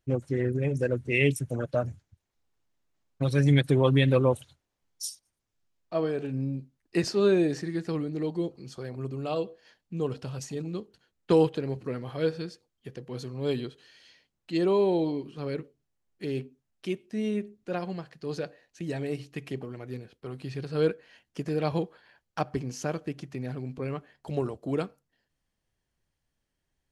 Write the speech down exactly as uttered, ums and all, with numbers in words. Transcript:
lo que, de, de lo que he hecho como tal. No sé si me estoy volviendo loco. A ver, en- eso de decir que estás volviendo loco, eso dejémoslo de un lado, no lo estás haciendo. Todos tenemos problemas a veces y este puede ser uno de ellos. Quiero saber eh, qué te trajo más que todo, o sea, si ya me dijiste qué problema tienes, pero quisiera saber qué te trajo a pensarte que tenías algún problema como locura.